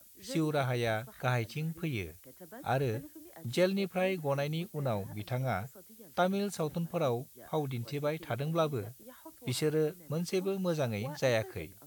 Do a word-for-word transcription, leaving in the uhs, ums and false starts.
जिउ राहाया गाहायथिं फैयो आरो जेलनिफ्राय गनायनि उनाव बिथाङा तामिल सावथुनफोराव फाव दिन्थिबाय थादोंब्लाबो बिसोरो मोनसेबो मोजाङै जायाखै।